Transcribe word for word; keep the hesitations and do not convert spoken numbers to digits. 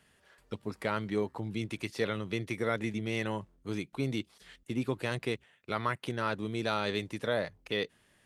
dopo il cambio, convinti che c'erano venti gradi di meno, così. Quindi ti dico che anche la macchina duemilaventitré, che